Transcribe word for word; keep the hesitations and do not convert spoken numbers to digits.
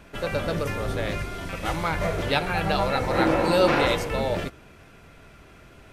Kita tetap berproses. Pertama, jangan ada orang-orang nge-B S O.